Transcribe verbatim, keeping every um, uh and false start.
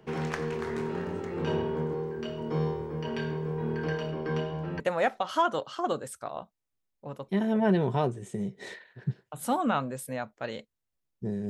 でもやっぱハード、ハードですか？踊って。いや、まあでもハードですね。あ、そうなんですね、やっぱり。うん